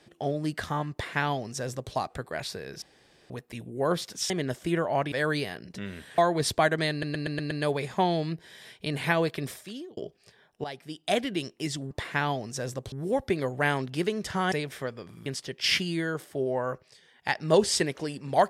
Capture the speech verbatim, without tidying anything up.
only compounds as the plot progresses, with the worst in the theater audience very end. Mm. Or with Spider-Man No Way Home, in how it can feel like the editing is pounds as the warping around, giving time for the audience to cheer for, at most cynically, Mark